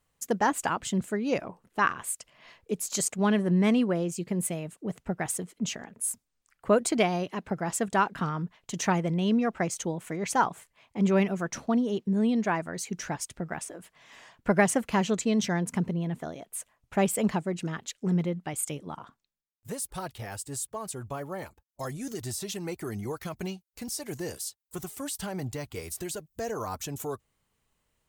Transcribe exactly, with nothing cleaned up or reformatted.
It's the best option for you, fast. It's just one of the many ways you can save with Progressive Insurance. Quote today at progressive dot com to try the Name Your Price tool for yourself and join over twenty-eight million drivers who trust Progressive. Progressive Casualty Insurance Company and Affiliates. Price and coverage match limited by state law. This podcast is sponsored by Ramp. Are you the decision maker in your company? Consider this. For the first time in decades, there's a better option for a